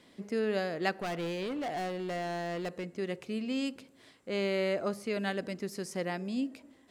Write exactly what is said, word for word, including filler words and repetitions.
Pintura, l'aquarelle, la, la peinture acrylique, et aussi on a la peinture sur céramique.